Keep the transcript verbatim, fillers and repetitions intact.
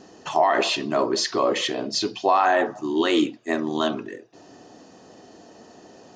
harsh in Nova Scotia and supplied late and limited.